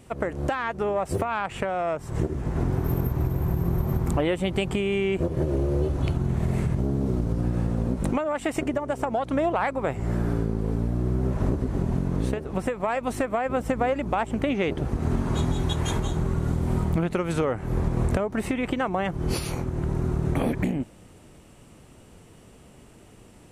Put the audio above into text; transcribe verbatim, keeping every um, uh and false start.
Apertado as faixas. Aí a gente tem que... Mano, eu acho esse guidão dessa moto meio largo, velho. Você, você vai, você vai, você vai, ele baixa, não tem jeito. No retrovisor. Então eu prefiro ir aqui na manha.